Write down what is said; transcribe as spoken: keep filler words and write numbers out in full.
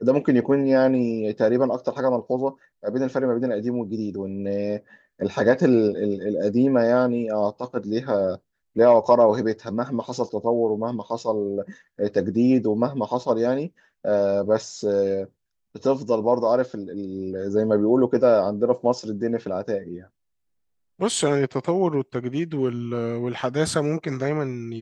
ده ممكن يكون يعني تقريبا اكتر حاجه ملحوظه ما بين الفرق ما بين القديم والجديد، وان الحاجات ال- ال- القديمه يعني اعتقد ليها ليها وقارها وهيبتها مهما حصل تطور ومهما حصل تجديد ومهما حصل يعني. آه، بس آه، بتفضل برضه عارف ال- ال- زي ما بيقولوا كده عندنا في مصر الدنيا في العتاق يعني. بص، يعني التطور والتجديد وال- والحداثة ممكن دايما